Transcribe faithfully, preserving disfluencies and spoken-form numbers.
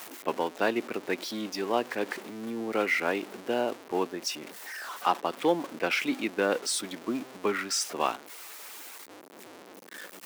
Поболтали про такие дела, как неурожай да подати, а потом дошли и до судьбы божества.